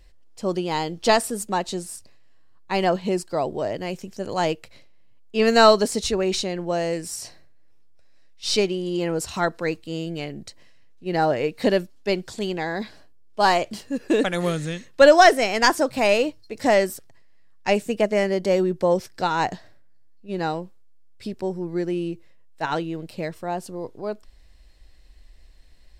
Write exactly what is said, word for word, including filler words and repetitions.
till the end, just as much as I know his girl would. And I think that, like, even though the situation was shitty and it was heartbreaking and, you know, it could have been cleaner, but but it wasn't. But it wasn't, and that's okay, because I think at the end of the day we both got, you know, people who really value and care for us. We're, we're